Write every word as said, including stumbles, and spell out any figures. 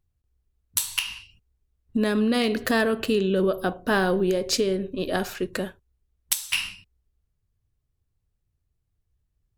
Nam Nile karo kilo apar wi achiel I Afrika.